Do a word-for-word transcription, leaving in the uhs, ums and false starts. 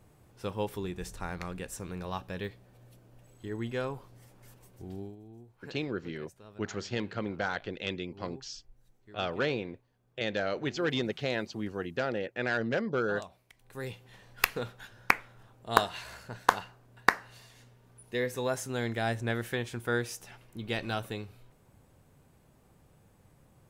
So hopefully this time I'll get something a lot better. Here we go. Ooh. Team review, which was him coming back and ending Punk's uh, reign. And uh, it's already in the can, so we've already done it. And I remember... Oh, great. uh, there's the lesson learned, guys. Never finish in first. You get nothing.